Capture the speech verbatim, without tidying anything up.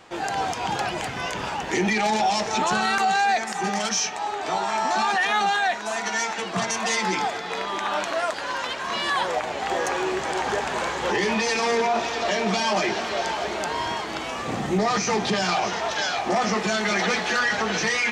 Indian off the turn of Sam Gorsh. Now on top of leg and anchor Brennan Davey. Indianola and Valley. Marshalltown. Marshalltown got a good carry from James.